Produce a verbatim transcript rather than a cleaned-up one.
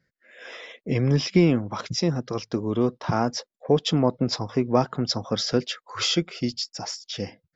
Эмнэлгийн вакцин хадгалдаг өрөө тааз хуучин модон цонхыг вакуум цонхоор сольж хөгшиг хийж засжээ.